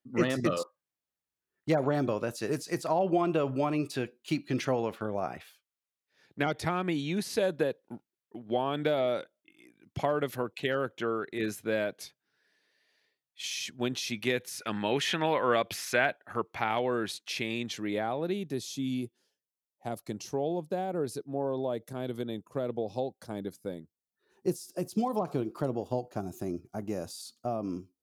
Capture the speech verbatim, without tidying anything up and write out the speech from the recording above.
Rambo. It's, it's, yeah, Rambo. That's it. It's it's all Wanda wanting to keep control of her life. Now, Tommy, you said that Wanda, part of her character is that she, when she gets emotional or upset, her powers change reality. Does she have control of that, or is it more like kind of an Incredible Hulk kind of thing? It's it's more of like an Incredible Hulk kind of thing, I guess. Um,